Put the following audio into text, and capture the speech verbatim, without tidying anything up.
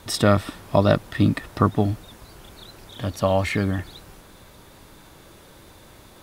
stuff, all that pink, purple, that's all sugar.